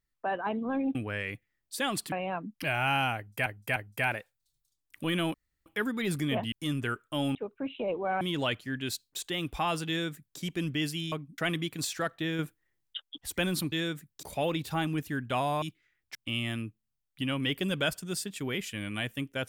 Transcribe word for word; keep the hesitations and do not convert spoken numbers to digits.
but I'm learning. Way. Sounds too. I am. Ah, got, got, got it. Well, you know, everybody's going to yeah. be in their own. To appreciate where I mean, like you're just staying positive, keeping busy, trying to be constructive, spending some quality time with your dog, and, you know, making the best of the situation. And I think that's